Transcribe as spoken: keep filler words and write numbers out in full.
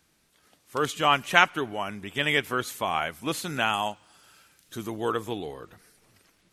First John chapter one, beginning at verse five. Listen now to the word of the Lord.